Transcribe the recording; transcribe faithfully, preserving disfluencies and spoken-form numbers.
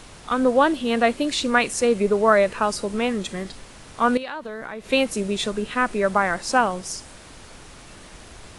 On the one hand, I think she might save you the worry of household management. On the other, I fancy we shall be happier by ourselves."